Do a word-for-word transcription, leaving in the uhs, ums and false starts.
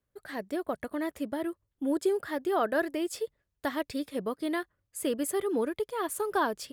ଖାଦ୍ୟ କଟକଣା ଥିବାରୁ ମୁଁ ଯେଉଁ ଖାଦ୍ୟ ଅର୍ଡର ଦେଇଛି, ତାହା ଠିକ୍ ହେବ କି ନା, ସେ ବିଷୟରେ ମୋର ଟିକେ ଆଶଙ୍କା ଅଛି।